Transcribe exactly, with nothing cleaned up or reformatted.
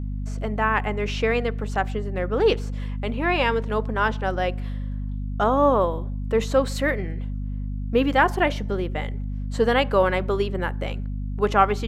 and that, and they're sharing their perceptions and their beliefs. And here I am with an open ajna, like, oh, they're so certain. Maybe that's what I should believe in. So then I go and I believe in that thing, which obviously